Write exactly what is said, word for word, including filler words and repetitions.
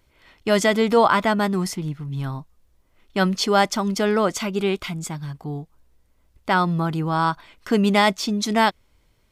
여자들도 아담한 옷을 입으며 염치와 정절로 자기를 단장하고 따옴머리와 금이나 진주나